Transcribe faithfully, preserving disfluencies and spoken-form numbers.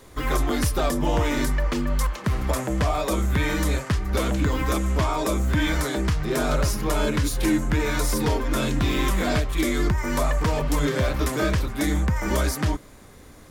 Только мы с тобой по половине, допьем до половины. Я растворюсь в тебе, словно никотин. Попробуй этот, этот дым, возьму